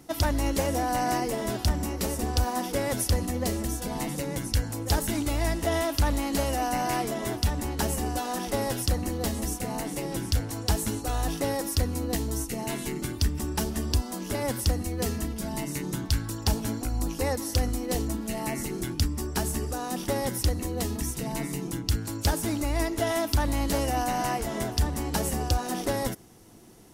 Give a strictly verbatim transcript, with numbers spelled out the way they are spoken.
fanelekayo asibahle selibe nesihle sasinento fanelekayo asibahle selibe nesihle asibahle selibe nesihle angimuhle selibe nesihle angimuhle selibe nesihle asibahle selibe nesihle sasinento fanelekayo asibahle